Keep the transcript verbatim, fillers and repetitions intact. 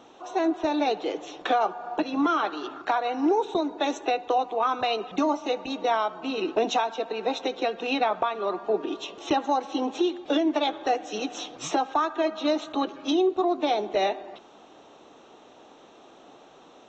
Să înțelegeți că primarii, care nu sunt peste tot oameni deosebit de abili în ceea ce privește cheltuirea banilor publici, se vor simți îndreptățiți să facă gesturi imprudente